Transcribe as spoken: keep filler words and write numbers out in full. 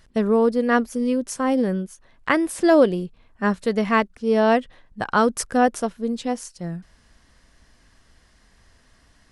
They rode in absolute silence, and slowly, after they had cleared the outskirts of Winchester,